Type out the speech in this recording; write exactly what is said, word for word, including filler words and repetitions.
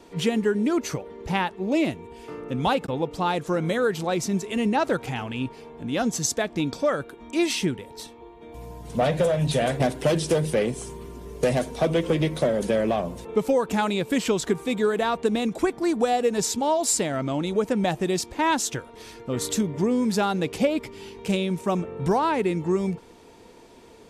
gender neutral, Pat Lynn. Then Michael applied for a marriage license in another county, and the unsuspecting clerk issued it. Michael and Jack have pledged their faith. They have publicly declared their love. Before county officials could figure it out, the men quickly wed in a small ceremony with a Methodist pastor. Those two grooms on the cake came from bride and groom